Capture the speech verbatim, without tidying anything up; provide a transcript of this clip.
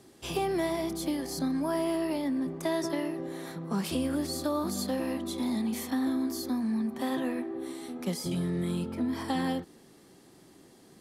He met you somewhere in the desert, while he was soul searching. He found someone better. Guess you make him happy.